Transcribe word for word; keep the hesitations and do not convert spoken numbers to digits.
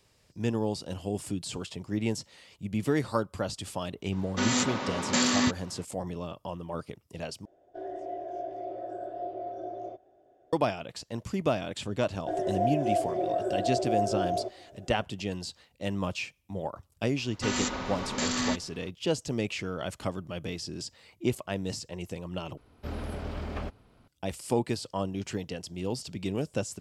minerals, and whole food sourced ingredients, you'd be very hard-pressed to find a more nutrient-dense and comprehensive formula on the market. It has probiotics and prebiotics for gut health, an immunity formula, digestive enzymes, adaptogens, and much more. I usually take it once or twice a day just to make sure I've covered my bases. If I missed anything, I'm not. I focus on nutrient-dense meals to begin with. That's the